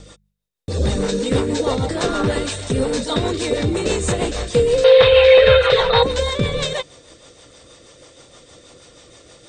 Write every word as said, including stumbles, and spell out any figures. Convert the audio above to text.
You walk away, you don't hear me say, oh, baby.